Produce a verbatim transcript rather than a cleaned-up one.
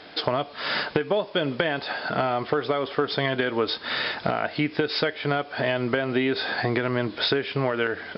this one up. They've both been bent. Um, first, that was the first thing I did was uh, heat this section up and bend these and get them in position where they're